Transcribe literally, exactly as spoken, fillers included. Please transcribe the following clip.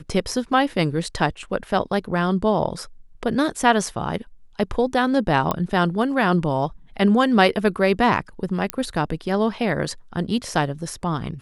The tips of my fingers touched what felt like round balls, but not satisfied, I pulled down the bough and found one round ball and one mite of a gray back with microscopic yellow hairs on each side of the spine.